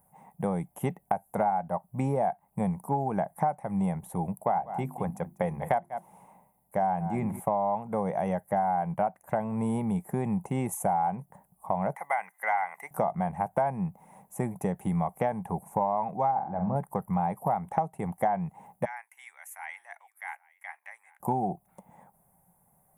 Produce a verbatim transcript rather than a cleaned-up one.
โดยคิดอัตราดอกเบี้ยเงินกู้และค่าธรรมเนียมสูงกว่าที่ควรจะเป็นนะครับการยื่นฟ้องโดยอัยการรัฐครั้งนี้มีขึ้นที่ศาลของรัฐบาลกลางที่เกาะแมนฮัตตันซึ่ง เจ พี Morgan ถูกฟ้องว่าละเมิดกฎหมายความเท่าเทียมกันด้านที่อยู่อาศัยและโอกาสการได้เงินกู้